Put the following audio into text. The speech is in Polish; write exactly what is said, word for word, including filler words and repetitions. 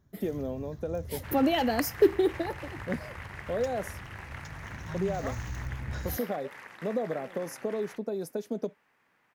mną, no telepie. Podjadasz. O jest. Podjada. Posłuchaj, no dobra, to skoro już tutaj jesteśmy, to